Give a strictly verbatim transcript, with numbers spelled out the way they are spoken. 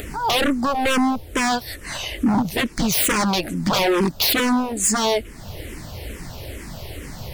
argumentach wypisanych w Białej Księdze